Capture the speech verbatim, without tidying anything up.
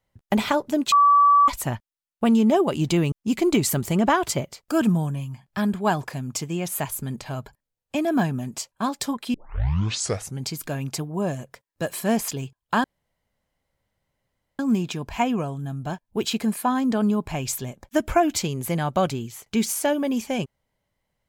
and help them ch- better. When you know what you're doing, you can do something about it. Good morning and welcome to the Assessment Hub. In a moment, I'll talk you how your assessment is going to work. But firstly, I'll need your payroll number, which you can find on your payslip. The proteins in our bodies do so many things.